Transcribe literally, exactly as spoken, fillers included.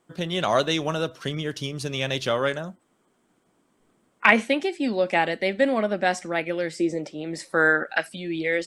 opinion, are they one of the premier teams in the N H L right now? I think if you look at it, they've been one of the best regular season teams for a few years